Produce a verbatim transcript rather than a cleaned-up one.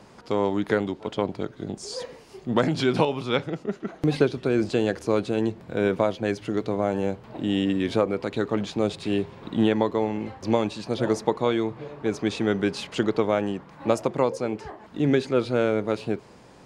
To weekendu początek, więc będzie dobrze. Myślę, że to jest dzień jak co dzień. Ważne jest przygotowanie i żadne takie okoliczności nie mogą zmącić naszego spokoju, więc musimy być przygotowani na sto procent i myślę, że właśnie